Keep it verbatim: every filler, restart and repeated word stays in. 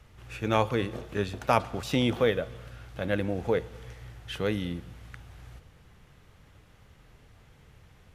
宣道会也是大埔信义会的，在那里牧会，所以